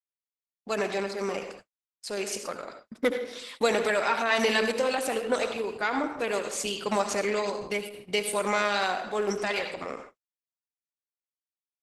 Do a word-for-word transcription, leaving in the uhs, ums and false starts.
Bueno, yo no soy médica, soy psicóloga. Bueno, pero ajá, en el ámbito de la salud nos equivocamos, pero sí como hacerlo de, de forma voluntaria, como